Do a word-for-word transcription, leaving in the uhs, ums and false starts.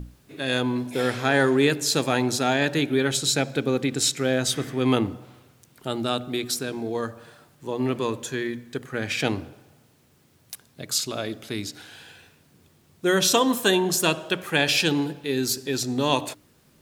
Um, there are higher rates of anxiety, greater susceptibility to stress with women, and that makes them more vulnerable to depression. Next slide, please. There are some things that depression is, is not.